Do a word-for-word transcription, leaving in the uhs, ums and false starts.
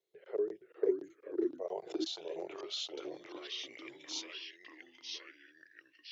hurry, hurry, hurry round the cylindrous stone lying in the